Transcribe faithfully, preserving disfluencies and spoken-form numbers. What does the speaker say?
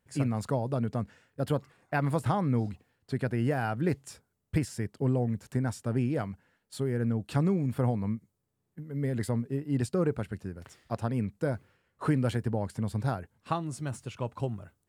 Exakt. Innan skadan, utan jag tror att även fast han nog tycker att det är jävligt pissigt och långt till nästa V M, så är det nog kanon för honom med liksom, i, i det större perspektivet att han inte skyndar sig tillbaka till något sånt här. Hans mästerskap kommer.